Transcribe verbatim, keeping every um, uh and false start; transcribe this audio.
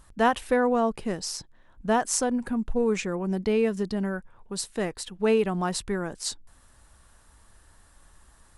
That farewell kiss, that sudden composure when the day of the dinner was fixed, weighed on my spirits.